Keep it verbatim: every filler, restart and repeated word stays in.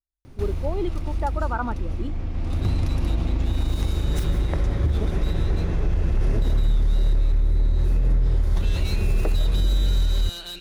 ஒரு கோயிலுக்கு கூப்பிட்டா கூட வர மாட்டியாடி?